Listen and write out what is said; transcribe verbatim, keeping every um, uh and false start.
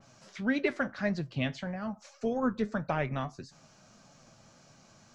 three different kinds of cancer now, four different diagnoses.